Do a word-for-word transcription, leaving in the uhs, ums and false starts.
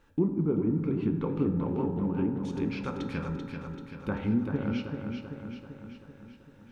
Unüberwindliche Doppelmauer umringt den Stadtkern. Dahinter erscheint